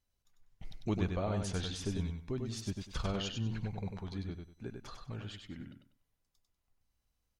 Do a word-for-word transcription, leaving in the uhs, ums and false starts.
Au départ, il s'agissait d'une police de titrage uniquement composée de lettres majuscules.